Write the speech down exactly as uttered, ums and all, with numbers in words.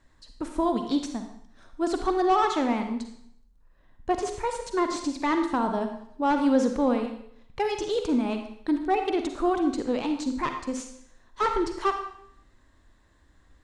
before we eat them, was upon the larger end. But his present Majesty's grandfather, while he was a boy, going to eat an egg and breaking it according to the ancient practice, happened to cut